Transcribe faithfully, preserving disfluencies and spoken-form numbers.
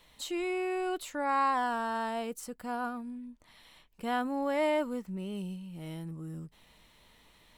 to try to come, come away with me and we'll